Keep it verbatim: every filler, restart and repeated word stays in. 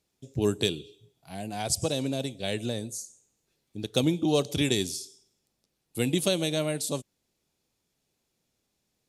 portal, and as per M N R E guidelines, in the coming two or three days, twenty-five megawatts of